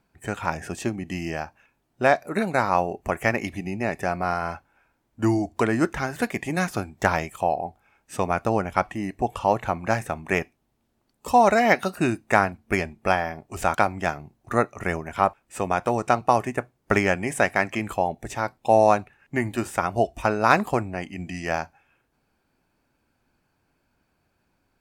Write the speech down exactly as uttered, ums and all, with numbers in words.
เครือข่ายโซเชียลมีเดียและเรื่องราวพอดแคสต์ใน อี พี นี้เนี่ยจะมาดูกลยุทธ์ทางธุรกิจที่น่าสนใจของ Zomato นะครับที่พวกเขาทำได้สำเร็จข้อแรกก็คือการเปลี่ยนแปลงอุตสาหกรรมอย่างรวดเร็วนะครับ Zomato ตั้งเป้าที่จะเปลี่ยนนิสัยการกินของประชากร หนึ่งจุดสามหก พันล้านคนในอินเดีย